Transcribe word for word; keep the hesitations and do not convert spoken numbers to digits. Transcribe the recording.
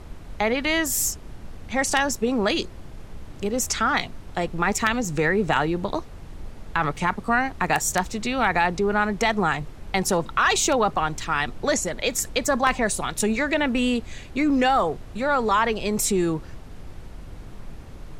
And it is hairstylist being late. It is time. Like, my time is very valuable. I'm a Capricorn. I got stuff to do. I got to do it on a deadline. And so if I show up on time, listen, it's it's a black hair salon. So you're going to be, you know, you're allotting into